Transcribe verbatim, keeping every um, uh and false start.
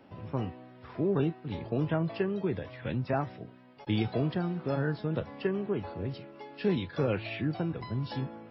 凤图为李鸿章珍贵的全家福，李鸿章和儿孙的珍贵合影。这一刻十分的温馨。